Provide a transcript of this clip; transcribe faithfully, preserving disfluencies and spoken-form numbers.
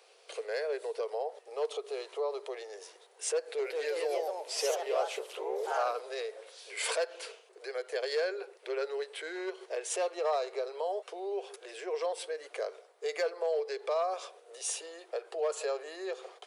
Outre-mer et notamment notre territoire de Polynésie. Cette liaison servira surtout à amener du fret, des matériels, de la nourriture. Elle servira également pour les urgences médicales. Également au départ, d'ici, elle pourra servir